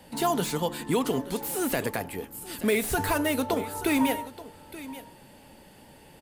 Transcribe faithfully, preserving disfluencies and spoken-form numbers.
睡觉的时候有种不自在的感觉，每次看那个洞对面